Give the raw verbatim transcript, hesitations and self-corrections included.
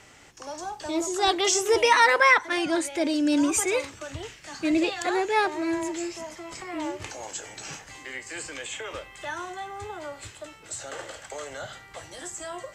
Ben size arkadaşlar size bir araba yapmayı göstereyim en iyisi. Yani bir araba yapmanızı göstereyim. Biriktirirsin eşyalar. Ya ben onu almıştım. Sen oyna. Oynarız yavrum.